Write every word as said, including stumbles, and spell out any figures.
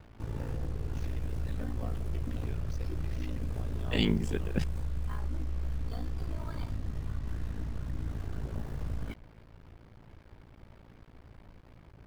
En güzeli.